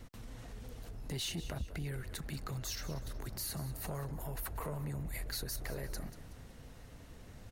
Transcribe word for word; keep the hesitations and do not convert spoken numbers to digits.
The ship appeared to be constructed with some form of chromium exoskeleton.